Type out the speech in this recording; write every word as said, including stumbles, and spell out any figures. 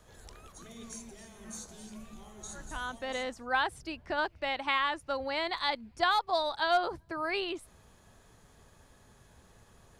For comp, it is Rusty Cook that has the win, a double oh three.